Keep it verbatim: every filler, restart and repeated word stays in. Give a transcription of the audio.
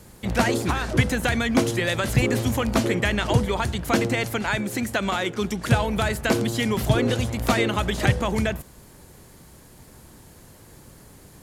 Gleichen. Bitte sei mal nun still, ey, was redest du von Googling? Deine Audio hat die Qualität von einem Singster-Mic und du Clown weißt, dass mich hier nur Freunde richtig feiern, habe ich halt paar hundert